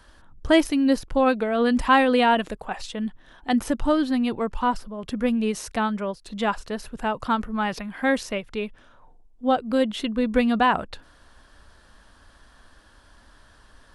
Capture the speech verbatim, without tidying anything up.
placing this poor girl entirely out of the question, and supposing it were possible to bring these scoundrels to justice without compromising her safety, what good should we bring about?